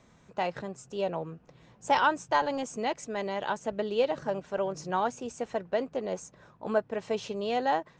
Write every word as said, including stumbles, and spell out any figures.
oortuigings teen hom. Sy aanstelling is niks minder as 'n belediging vir ons nasie se verbintenis om 'n professionele